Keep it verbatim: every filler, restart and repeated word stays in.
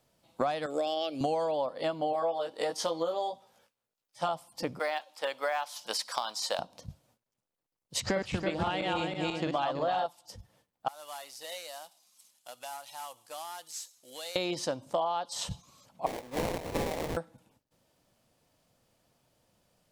right or wrong, moral or immoral. It, it's a little tough to, gra- to grasp this concept. The scripture, scripture behind me, to my left, out of Isaiah, about how God's ways and thoughts are